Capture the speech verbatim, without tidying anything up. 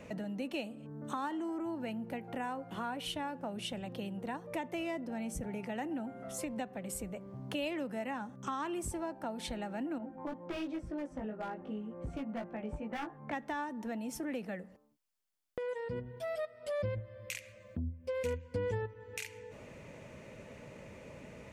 ಅದೊಂದಿಗೆ ಆಲೂರು ವೆಂಕಟರಾವ್ ಭಾಷಾ ಕೌಶಲ ಕೇಂದ್ರ ಕಥೆಯ ಧ್ವನಿ ಸುರುಳಿಗಳನ್ನು ಸಿದ್ಧಪಡಿಸಿದೆ. ಕೇಳುಗರ ಆಲಿಸುವ ಕೌಶಲವನ್ನು ಉತ್ತೇಜಿಸುವ ಸಲುವಾಗಿ ಸಿದ್ಧಪಡಿಸಿದ ಕಥಾ ಧ್ವನಿ ಸುರುಳಿಗಳು.